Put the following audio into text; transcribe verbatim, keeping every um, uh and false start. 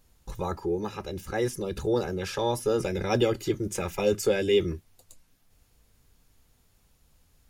Im Hochvakuum hat ein freies Neutron eine Chance, seinen radioaktiven Zerfall zu erleben.